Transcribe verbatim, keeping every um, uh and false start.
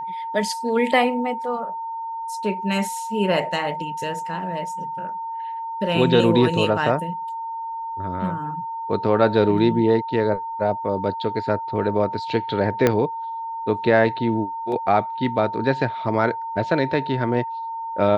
पर school time में तो स्ट्रिक्टनेस ही रहता है टीचर्स का, वैसे तो वो फ्रेंडली जरूरी हो है ही नहीं थोड़ा सा। पाते। हाँ, हाँ। वो थोड़ा जरूरी हम्म। भी है कि अगर आप बच्चों के साथ थोड़े बहुत स्ट्रिक्ट रहते हो तो क्या है कि वो, वो आपकी बात, जैसे हमारे ऐसा नहीं था कि हमें